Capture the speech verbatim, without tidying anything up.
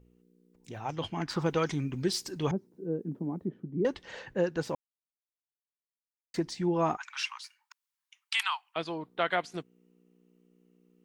Ja, noch mal zur Verdeutlichung. Du bist du hast, äh, Informatik studiert, äh, das jetzt Jura angeschlossen? Genau, also da gab's 'ne